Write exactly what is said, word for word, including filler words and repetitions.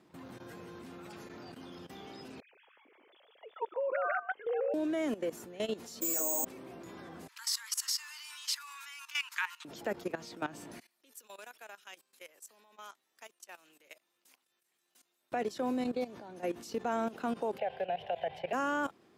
正面ですね、一応。私は久しぶりに正面玄関に来た気がします。いつも裏から入ってそのまま帰っちゃうんで、やっぱり正面玄関が一番観光客の人たちが